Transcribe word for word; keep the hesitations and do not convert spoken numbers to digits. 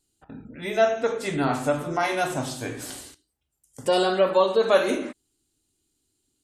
ঋণাত্মক চিহ্ন আসছে, অর্থাৎ মাইনাস আসছে, তাহলে আমরা বলতে পারি